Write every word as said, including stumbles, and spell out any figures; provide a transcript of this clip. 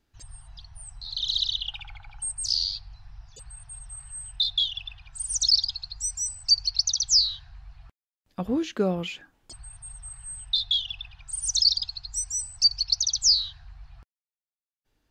Rouge-gorge.